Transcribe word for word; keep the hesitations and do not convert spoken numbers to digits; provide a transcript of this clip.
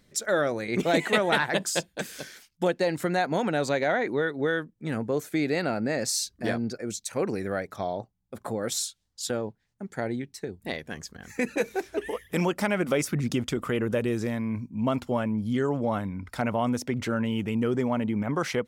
It's early. Like, relax. But then from that moment, I was like, all right, we're, we're you know, both feet in on this. And yep. It was totally the right call, of course. So I'm proud of you, too. Hey, thanks, man. And what kind of advice would you give to a creator that is in month one, year one, kind of on this big journey? They know they want to do membership.